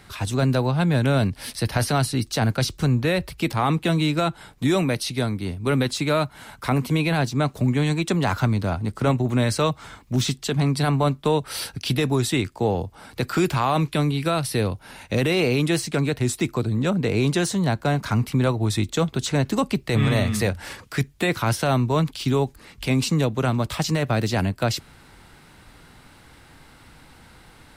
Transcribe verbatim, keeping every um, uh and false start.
가져간다고 하면은 달성할 수 있지 않을까 싶은데 특히 다음 경기가 뉴욕 매치 경기. 물론 매치가 강팀이긴 하지만 공격력이 좀 약합니다. 그런 부분에서 무실점 행진 한번 또 기대해 볼 수 있고 근데 그 다음 경기가 글쎄요. 엘에이 에인저스 경기가 될 수도 있거든요. 근데 에인저스는 약간 강팀이라고 볼 수 있죠. 또 최근에 뜨겁기 때문에 음. 글쎄요. 그때 가서 한번 기록 갱신 여부를 한번 타진해 봐야 되지 않을까 싶습니다.